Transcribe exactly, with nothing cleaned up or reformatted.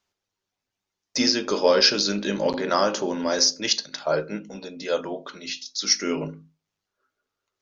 Diese Geräusche sind im Originalton meist nicht enthalten, um den Dialog nicht zu stören.